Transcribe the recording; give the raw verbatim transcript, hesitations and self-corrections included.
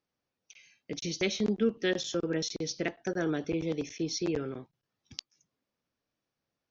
Existeixen dubtes sobre si es tracta del mateix edifici o no.